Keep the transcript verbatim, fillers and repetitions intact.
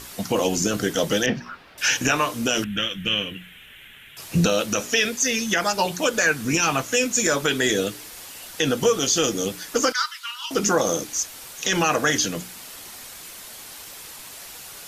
and put Ozempic up in it. Y'all know the the the the the Fenty. Y'all not gonna put that Rihanna Fenty up in there in the booger sugar. It's like I be doing all the drugs in moderation of.